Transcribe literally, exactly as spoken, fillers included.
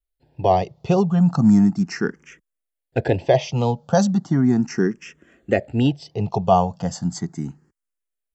by Pilgrim Community Church, a confessional Presbyterian church that meets in Cubao, Quezon City.